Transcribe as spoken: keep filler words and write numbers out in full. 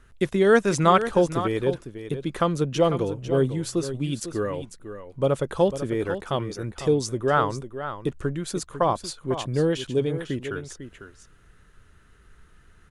If the earth is not cultivated, it becomes a jungle where useless weeds grow. But if a cultivator comes and tills the ground, it produces crops which nourish living creatures.